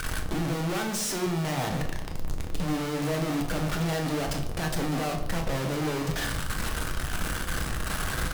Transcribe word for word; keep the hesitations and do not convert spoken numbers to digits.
In the one same man, you will readily comprehend what a pattern dog couple they made.